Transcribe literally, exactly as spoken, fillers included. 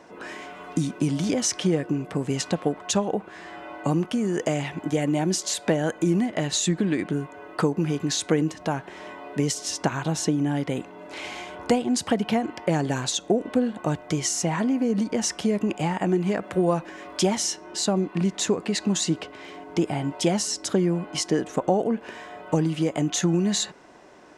I Eliaskirken på Vesterbro Torv, omgivet af, ja, nærmest spærret inde af cykelløbet Copenhagen Sprint, der vist starter senere i dag. Dagens prædikant er Lars Obel, og det særlige ved Eliaskirken er, at man her bruger jazz som liturgisk musik. Det er en jazz-trio i stedet for orgel. Olivier Antunes